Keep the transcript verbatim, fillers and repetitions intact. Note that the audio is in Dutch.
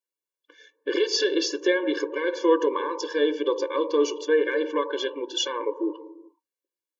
Ritsen is de term die gebruikt wordt om aan te geven dat de auto's op twee rijvlakken zich moeten samenvoegen.